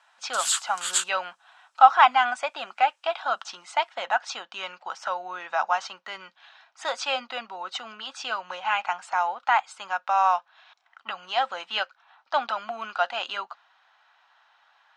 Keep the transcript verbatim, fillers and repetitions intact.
trưởng cho người Yong có khả năng sẽ tìm cách kết hợp chính sách về Bắc Triều Tiên của Seoul và Washington dựa trên tuyên bố chung Mỹ-Triều mười hai tháng sáu tại Singapore, đồng nghĩa với việc Tổng thống Moon có thể yêu